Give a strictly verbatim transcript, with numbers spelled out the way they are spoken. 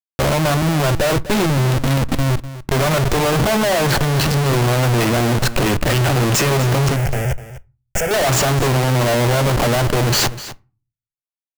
van a matarte y, y, y te van a tomar fama. Es muchísimo dinero, digamos, que caen del cielo. Entonces sería bastante bueno, la verdad. Ojalá todos